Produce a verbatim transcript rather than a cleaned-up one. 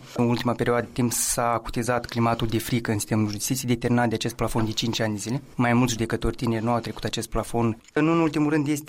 În ultima perioadă de timp s-a acutizat climatul de frică în sistemul justiției, determinat de acest plafon de cinci ani de zile. Mai mulți judecători tineri nu au trecut acest plafon. În ultimul rând este